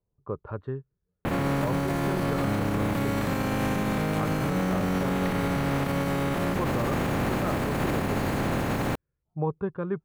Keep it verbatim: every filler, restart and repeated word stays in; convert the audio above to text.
କଥା ଯେ ମତେ କାଲି